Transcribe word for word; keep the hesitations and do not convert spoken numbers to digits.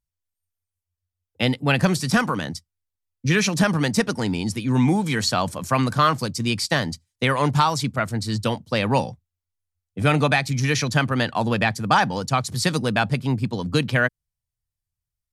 And when it comes to temperament, judicial temperament typically means that you remove yourself from the conflict to the extent that your own policy preferences don't play a role. If you want to go back to judicial temperament all the way back to the Bible, it talks specifically about picking people of good character